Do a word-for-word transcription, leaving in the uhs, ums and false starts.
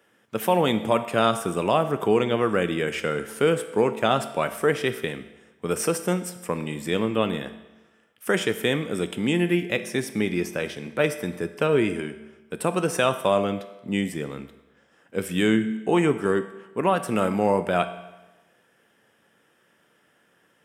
The following podcast is a live recording of a radio show first broadcast by Fresh F M with assistance from New Zealand On Air. Fresh F M is a community access media station based in Te Tauihu, the top of the South Island, New Zealand. If you or your group would like to know more about